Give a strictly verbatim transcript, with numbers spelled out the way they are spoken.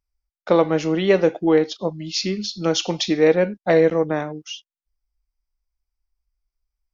Que la majoria de coets o míssils no es consideren aeronaus.